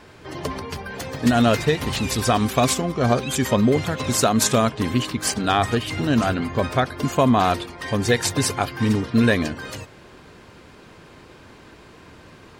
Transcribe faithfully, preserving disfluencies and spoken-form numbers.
In einer täglichen Zusammenfassung erhalten Sie von Montag bis Samstag die wichtigsten Nachrichten in einem kompakten Format von sechs bis acht Minuten Länge.